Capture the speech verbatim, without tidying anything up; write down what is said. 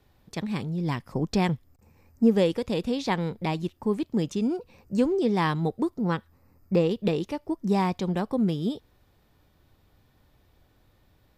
chẳng hạn như là khẩu trang. Như vậy có thể thấy rằng đại dịch covid mười chín giống như là một bước ngoặt để đẩy các quốc gia, trong đó có Mỹ,